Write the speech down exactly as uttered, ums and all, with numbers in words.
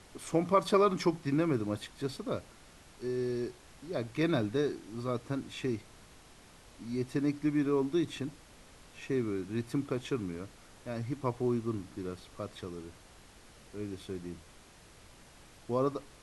Son parçalarını çok dinlemedim açıkçası da. Ee, Ya genelde zaten şey, yetenekli biri olduğu için şey, böyle ritim kaçırmıyor. Yani hip hop'a uygun biraz parçaları. Öyle söyleyeyim. Bu arada